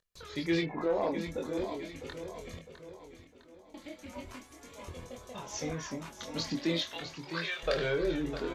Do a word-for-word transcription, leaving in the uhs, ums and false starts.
Fica assim com o cavalo. Ah, sim, sim. Mas tu tens. Mas tu tens. Estás a ver?